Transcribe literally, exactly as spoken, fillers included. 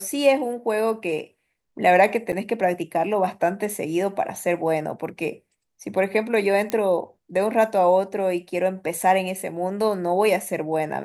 sí es un juego que la verdad que tenés que practicarlo bastante seguido para ser bueno, porque si por ejemplo yo entro de un rato a otro y quiero empezar en ese mundo, no voy a ser buena,